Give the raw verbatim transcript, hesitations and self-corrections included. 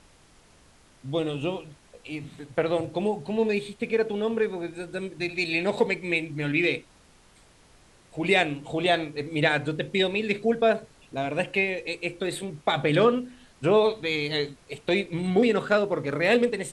Bueno, yo, eh, perdón, ¿cómo, cómo me dijiste que era tu nombre? Porque de- de- del del enojo me, me, me olvidé. Julián, Julián, eh, mira, yo te pido mil disculpas. La verdad es que eh, esto es un papelón. Yo eh, estoy muy enojado porque realmente